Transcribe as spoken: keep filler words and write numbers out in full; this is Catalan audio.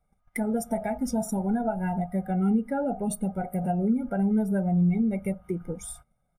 Cal destacar que és la segona vegada que Canonical aposta per Catalunya per a un esdeveniment d'aquest tipus.